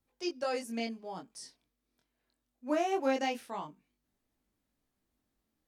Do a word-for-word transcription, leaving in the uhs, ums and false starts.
did those men want? Where were they from?